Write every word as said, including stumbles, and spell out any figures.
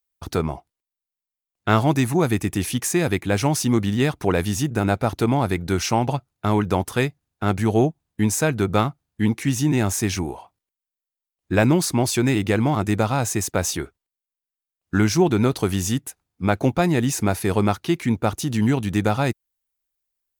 appartement. Un rendez-vous avait été fixé avec l'agence immobilière pour la visite d'un appartement avec deux chambres, un hall d'entrée, un bureau, une salle de bain, une cuisine et un séjour. L'annonce mentionnait également un débarras assez spacieux. Le jour de notre visite, ma compagne Alice m'a fait remarquer qu'une partie du mur du débarras